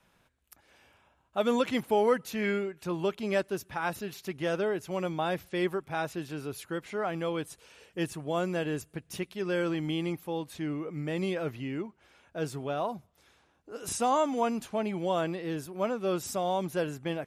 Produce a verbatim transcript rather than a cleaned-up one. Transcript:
I've been looking forward to, to looking at this passage together. It's one of my favorite passages of Scripture. I know it's it's one that is particularly meaningful to many of you as well. Psalm one twenty-one is one of those psalms that has been a